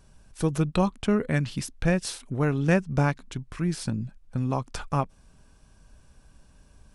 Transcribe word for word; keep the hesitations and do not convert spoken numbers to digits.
So the doctor and his pets were led back to prison and locked up.